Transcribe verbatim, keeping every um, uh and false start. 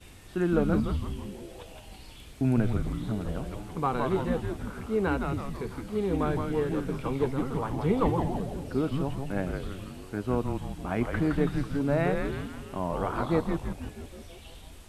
스릴러는 부문에서 수상을 해요. 말하자면 이제 흑인 아티스트, 흑인 음악의 어떤 경계선을 완전히 넘어. 그렇죠. 네. 그래서 마이클 잭슨의 어, 락의